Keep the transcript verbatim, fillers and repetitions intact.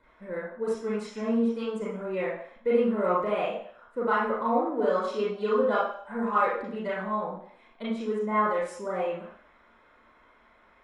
her, whispering strange things in her ear, bidding her obey, for by her own will she had yielded up her heart to be their home, and she was now their slave.